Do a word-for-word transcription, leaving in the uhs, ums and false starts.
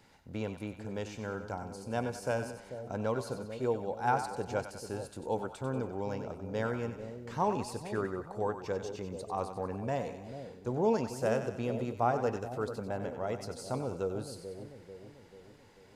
B M V Commissioner Don Snemis says a notice of appeal will ask the justices to overturn the ruling of Marion County Superior Court Judge James Osborne in May. The ruling said the B M V violated the First Amendment rights of some of those